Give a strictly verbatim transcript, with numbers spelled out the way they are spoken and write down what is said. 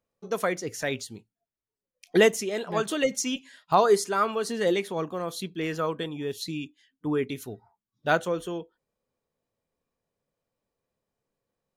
The fights excites me. Let's see, and also That's let's see how Islam versus Alex Volkanovski plays out in U F C two eighty-four. That's also